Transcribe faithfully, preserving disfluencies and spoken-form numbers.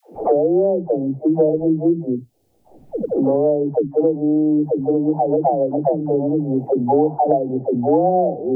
فهي كان في برضه الفيديو اللي هو يسجلوا بيه يسجلوا بيه حاجات على مثلا برنامج بيحبوه، حلقة بيحبوها.